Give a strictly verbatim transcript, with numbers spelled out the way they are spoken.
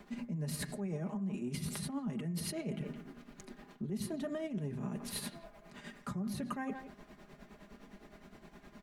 in the square on the east side and said, "Listen to me, Levites. Consecrate